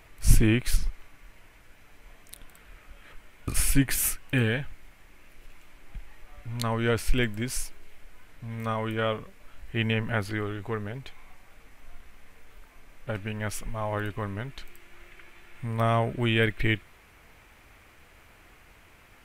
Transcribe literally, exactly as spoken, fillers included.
six, six A. Now we are select this. Now we are rename as your requirement, typing as our requirement. Now we are create